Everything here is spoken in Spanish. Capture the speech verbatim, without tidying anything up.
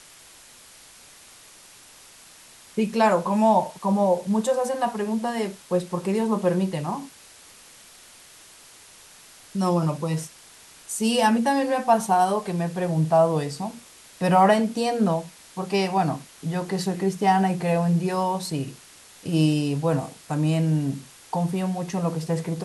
Sí, claro, como, como muchos hacen la pregunta de, pues, ¿por qué Dios lo permite, no? No, bueno, pues sí, a mí también me ha pasado que me he preguntado eso, pero ahora entiendo, porque bueno, yo que soy cristiana y creo en Dios y, y bueno, también confío mucho en lo que está escrito